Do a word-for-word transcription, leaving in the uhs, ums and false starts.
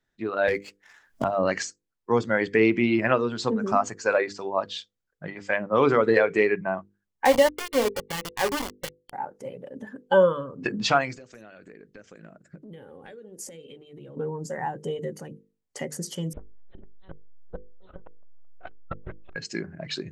You like uh, like Rosemary's Baby. I know those are some mm-hmm. of the classics that I used to watch. Are you a fan of those, or are they outdated now? I definitely like the Shining. I wouldn't say they're outdated. Um, the Shining is definitely not outdated. Definitely not. No, I wouldn't say any of the older ones are outdated. Like Texas Chainsaw. I do actually.